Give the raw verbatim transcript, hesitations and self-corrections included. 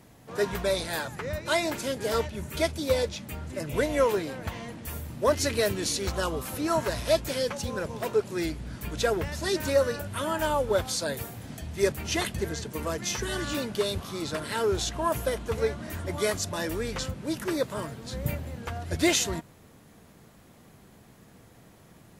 that you may have. I intend to help you get the edge and win your league. Once again this season, I will field a head-to-head team in a public league, which I will play daily on our website. The objective is to provide strategy and game keys on how to score effectively against my league's weekly opponents. Additionally,